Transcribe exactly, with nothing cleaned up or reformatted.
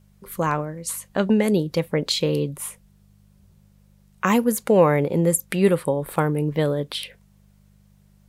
flowers of many different shades. I was born in this beautiful farming village.